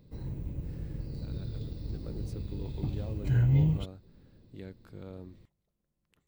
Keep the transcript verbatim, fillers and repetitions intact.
Для мене це було уявлення Бога як